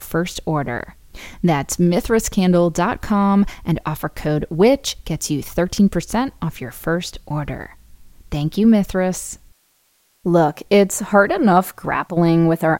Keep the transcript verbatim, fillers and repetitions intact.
first order. That's mithras candle dot com, and offer code WITCH gets you thirteen percent off your first order. Thank you, Mithras. Look, it's hard enough grappling with our